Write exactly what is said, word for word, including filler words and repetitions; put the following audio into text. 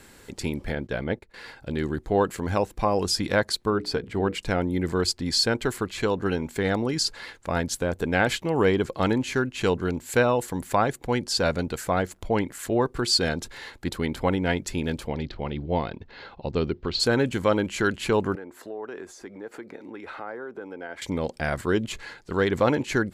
nineteen pandemic. A new report from health policy experts at Georgetown University's Center for Children and Families finds that the national rate of uninsured children fell from five point seven to five point four percent between twenty nineteen and twenty twenty-one. Although the percentage of uninsured children in Florida is significantly higher than the national average, the rate of uninsured